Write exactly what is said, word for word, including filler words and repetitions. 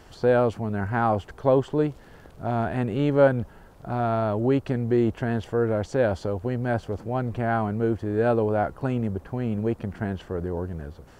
cells when they're housed closely, uh, and even uh, we can be transferred ourselves. So if we mess with one cow and move to the other without cleaning between, we can transfer the organism.